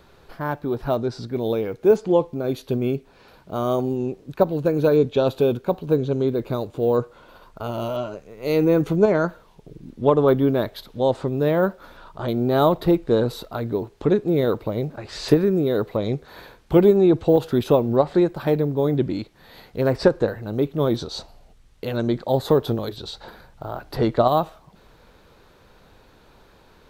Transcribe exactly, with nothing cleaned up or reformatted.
happy with how this is going to lay out. This looked nice to me. Um, a couple of things I adjusted, a couple of things I made account for. Uh, and then from there, what do I do next? Well, from there, I now take this, I go put it in the airplane, I sit in the airplane, put it in the upholstery so I'm roughly at the height I'm going to be, and I sit there and I make noises. And I make all sorts of noises. Uh, take off.